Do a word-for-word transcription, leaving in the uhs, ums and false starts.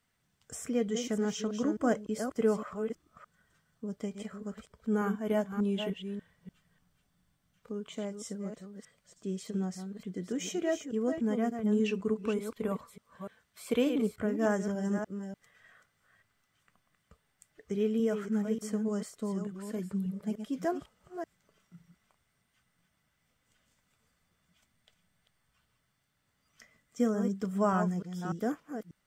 Следующая наша группа из трех вот этих вот на ряд ниже. Получается, вот здесь у нас предыдущий ряд, и вот на ряд ниже группа из трех. В средний провязываем рельефно-лицевой столбик с одним накидом. Делаем два накида.